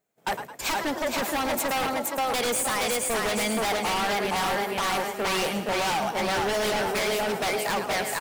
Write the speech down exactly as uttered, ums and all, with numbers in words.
a technical performance boat that is sized for women that are, you know, five three and below, and there really are really few boats out there